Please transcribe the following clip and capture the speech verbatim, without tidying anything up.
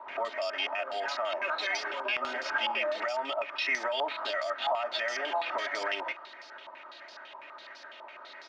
or body at all times. In the realm of chi rolls, there are five variants for going